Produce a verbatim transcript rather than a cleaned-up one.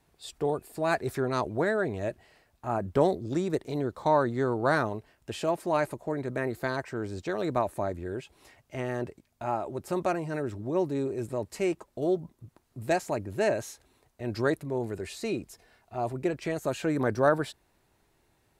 Store it flat if you're not wearing it. Uh, don't leave it in your car year-round. The shelf life, according to manufacturers, is generally about five years. And uh, what some bounty hunters will do is they'll take old vests like this and drape them over their seats. Uh, if we get a chance, I'll show you my driver's